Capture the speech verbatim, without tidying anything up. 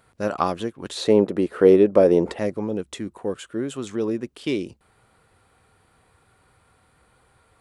That object, which seemed to be created by the entanglement of two corkscrews, was really the key.